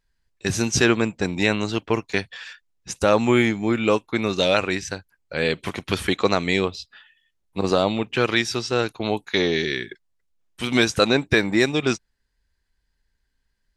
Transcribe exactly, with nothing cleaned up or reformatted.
Es en serio, me entendían, no sé por qué. Estaba muy, muy loco y nos daba risa, eh, porque pues fui con amigos. Nos daba mucha risa, o sea, como que, pues me están entendiendo, les